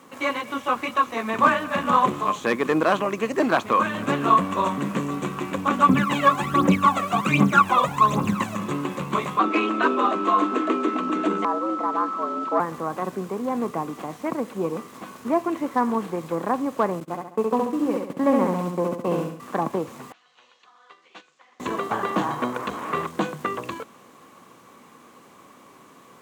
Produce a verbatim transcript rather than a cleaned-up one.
Tiene tus ojitos que me vuelven loco. No sé qué tendrás, Loli, ¿qué tendrás tú? Me vuelven loco. Cuando me miras muy poquito, muy poquito a poco. Muy poquito a poco. Algún trabajo en cuanto a carpintería metálica se refiere, le aconsejamos desde Radio cuarenta que confíe plenamente en Frapesa.